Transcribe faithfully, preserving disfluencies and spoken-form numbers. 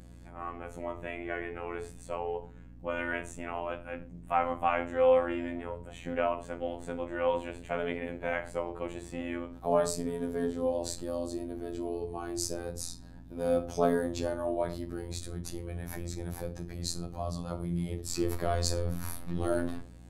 Um, that's the one thing you gotta get noticed. So whether it's, you know, a, a five on five drill or even, you know, the shootout, simple simple drills, just try to make an impact so coaches see you. I want to see the individual skills, the individual mindsets, the player in general, what he brings to a team, and if he's going to fit the piece of the puzzle that we need. See if guys have learned